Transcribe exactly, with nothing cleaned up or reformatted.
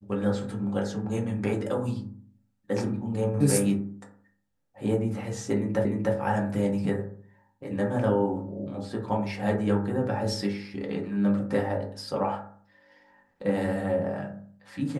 ولا صوت ام كلثوم جاي من بعيد قوي، لازم يكون جاي من بس بعيد. هي دي تحس ان انت ان انت في عالم تاني كده. انما لو موسيقى مش هاديه وكده، بحسش ان انا مرتاح الصراحه. آه في